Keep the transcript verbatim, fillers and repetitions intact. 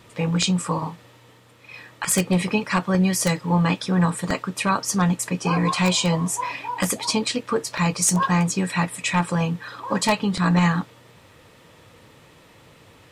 you've been wishing for. A significant couple in your circle will make you an offer that could throw up some unexpected irritations, as it potentially puts paid to some plans you have had for travelling or taking time out.